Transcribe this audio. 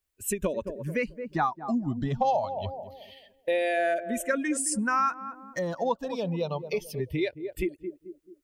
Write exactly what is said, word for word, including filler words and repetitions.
citat, väcka obehag. Eh, vi ska lyssna eh, återigen genom S V T till